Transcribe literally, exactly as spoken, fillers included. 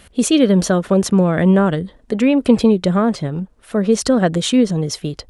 He seated himself once more and nodded. The dream continued to haunt him, for he still had the shoes on his feet.